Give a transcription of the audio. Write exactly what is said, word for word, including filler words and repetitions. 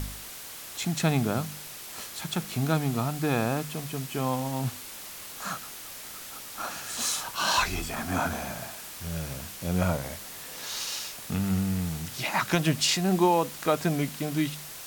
칭찬인가요? 살짝 긴가민가 한데 점점점. 아, 이게 애매하네. 네, 애매하네. 음, 약간 좀 치는 것 같은 느낌도